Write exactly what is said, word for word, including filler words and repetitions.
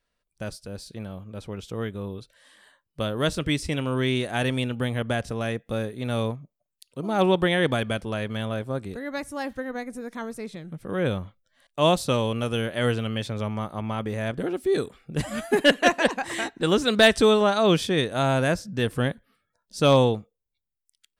that's that's you know that's where the story goes. But rest in peace, Tina Marie. I didn't mean to bring her back to life, but you know, we might as well bring everybody back to life, man. Like, fuck it. Bring her back to life. Bring her back into the conversation. For real. Also, another errors and omissions on my on my behalf. There was a few. They're listening back to it like, oh shit, uh, that's different. So